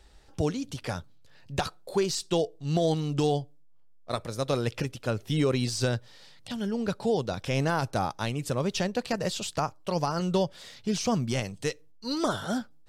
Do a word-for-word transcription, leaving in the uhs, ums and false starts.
politica da questo mondo rappresentato dalle critical theories, che è una lunga coda, che è nata a inizio Novecento e che adesso sta trovando il suo ambiente. Ma